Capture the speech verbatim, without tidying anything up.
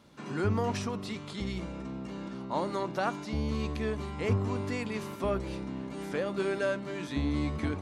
Le manchot tiki en Antarctique, écouter les phoques faire de la musique.